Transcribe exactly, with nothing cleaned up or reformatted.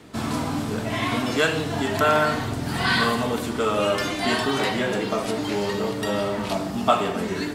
Kemudian kita menuju ke pintu hadiah dari Paku Buwono ke empat ya Pak.